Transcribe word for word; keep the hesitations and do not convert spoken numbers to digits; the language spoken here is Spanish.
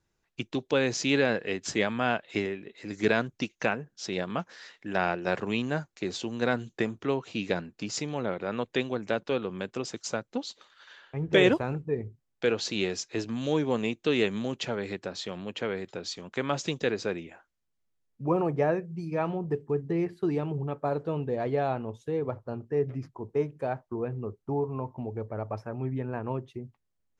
Y tú puedes ir a, eh, se llama el, el Gran Tikal, se llama la, la ruina, que es un gran templo gigantísimo. La verdad no tengo el dato de los metros exactos, Ah, pero, interesante. pero sí es, es muy bonito y hay mucha vegetación, mucha vegetación. ¿Qué más te interesaría? Bueno, ya digamos, después de eso, digamos, una parte donde haya, no sé, bastantes discotecas, clubes nocturnos, como que para pasar muy bien la noche.